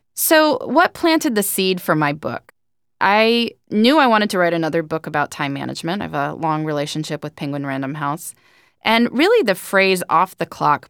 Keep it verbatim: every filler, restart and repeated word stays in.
So what planted the seed for my book? I knew I wanted to write another book about time management. I have a long relationship with Penguin Random House. And really the phrase off the clock